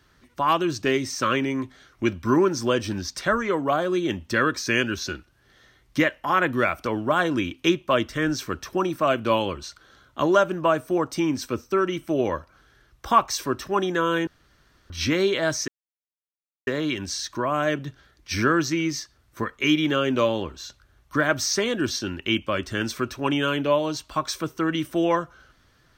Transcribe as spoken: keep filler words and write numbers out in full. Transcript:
Father's Day signing with Bruins legends Terry O'Reilly and Derek Sanderson. Get autographed O'Reilly eight by tens for twenty-five dollars, eleven by fourteens for thirty-four dollars, pucks for twenty-nine dollars, J S A inscribed jerseys for eighty-nine dollars. Grab Sanderson eight by tens for twenty-nine dollars, pucks for thirty-four dollars,